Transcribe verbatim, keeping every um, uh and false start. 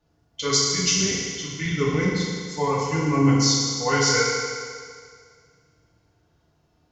Just teach me to be the wind for a few moments, the boy said.